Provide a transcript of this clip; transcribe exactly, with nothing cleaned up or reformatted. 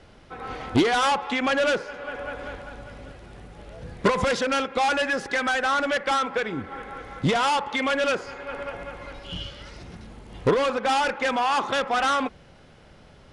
ये आपकी मजलिस professional colleges के मैदान में काम करी, ये आपकी मजलिस रोजगार के मौके फराहम